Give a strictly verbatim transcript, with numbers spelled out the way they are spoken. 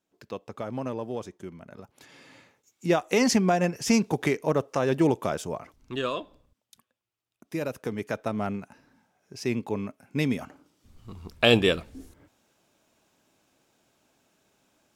totta kai monella vuosikymmenellä. Ja ensimmäinen sinkkukin odottaa jo julkaisuaan. Joo. Tiedätkö, mikä tämän sinkun nimi on? En tiedä.